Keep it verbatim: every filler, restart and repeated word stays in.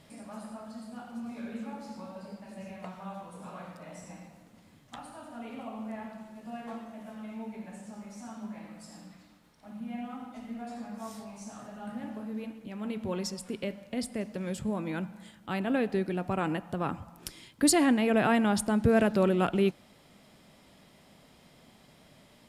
Vastauksesta luin jo yli kaksi vuotta sitten tekemään valtuustoaloitteeseen. Vastausta oli ilo lukea ja toivon, että moni muukin tässä salissa on lukenut sen. On hienoa, että Jyväskylän kaupungissa otetaan melko hyvin ja monipuolisesti esteettömyys huomioon. Aina löytyy kyllä parannettavaa. Kysehän ei ole ainoastaan pyörätuolilla liikkumisesta.